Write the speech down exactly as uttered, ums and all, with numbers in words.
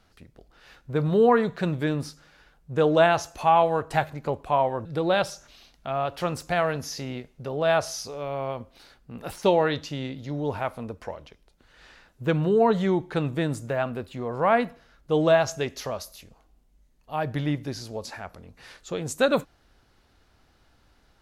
people. The more you convince, the less power, technical power, the less uh, transparency, the less uh, authority you will have in the project. The more you convince them that you are right, the less they trust you. I believe this is what's happening. So instead of